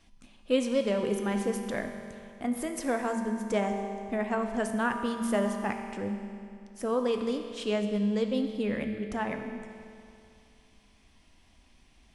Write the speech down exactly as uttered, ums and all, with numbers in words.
His widow is my sister, and since her husband's death, her health has not been satisfactory. So lately, she has been living here in retirement.